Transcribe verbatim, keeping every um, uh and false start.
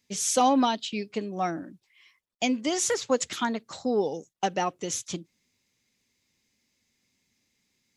so much you can learn. And this is what's kind of cool about this today.